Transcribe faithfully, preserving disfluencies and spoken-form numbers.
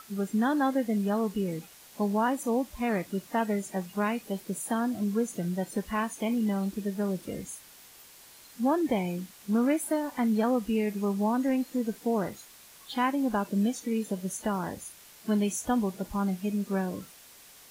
was none other than Yellowbeard, a wise old parrot with feathers as bright as the sun and wisdom that surpassed any known to the villagers. One day, Marissa and Yellowbeard were wandering through the forest, chatting about the mysteries of the stars, when they stumbled upon a hidden grove.